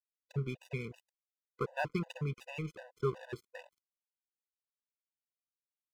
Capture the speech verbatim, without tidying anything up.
can be changed, but nothing can be changed until it is changed.